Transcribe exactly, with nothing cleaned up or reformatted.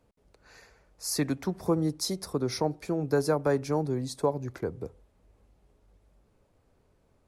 C'est le tout premier titre de champion d'Azerbaïdjan de l'histoire du club.